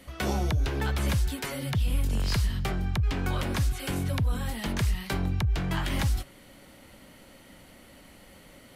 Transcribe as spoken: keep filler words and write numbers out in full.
I'll take you to the candy shop. Want a taste of what I got? I have